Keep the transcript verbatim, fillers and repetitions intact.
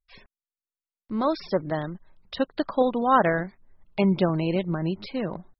Most of them took the cold water and donated money too.